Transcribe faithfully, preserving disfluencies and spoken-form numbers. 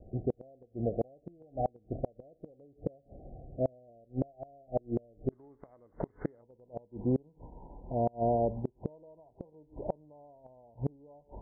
انتقال ديمقراطي ومع الانتخابات وليس مع الجلوس على الكرسي أبد الآبدين. بالتالي أنا أعتقد أن هي